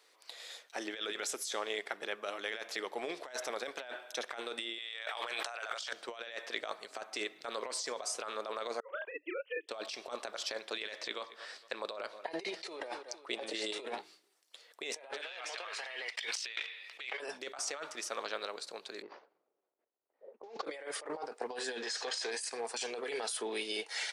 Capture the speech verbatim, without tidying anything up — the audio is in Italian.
a livello di prestazioni cambierebbero l'elettrico. Comunque stanno sempre cercando di aumentare la percentuale elettrica, infatti l'anno prossimo passeranno da una cosa al cinquanta per cento di elettrico nel motore. Addirittura. Quindi, addirittura. quindi cioè, il motore sarà elettrico. Sì, quindi dei passi avanti li stanno facendo da questo punto di vista. Comunque mi ero informato a proposito del discorso che stiamo facendo prima sui